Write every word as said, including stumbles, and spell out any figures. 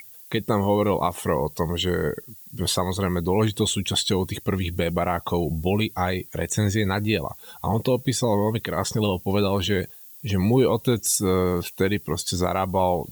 Keď tam hovoril Afro o tom, že samozrejme dôležitou súčasťou tých prvých B-barákov boli aj recenzie na diela. A on to opísal veľmi krásne, lebo povedal, že, že môj otec vtedy proste zarábal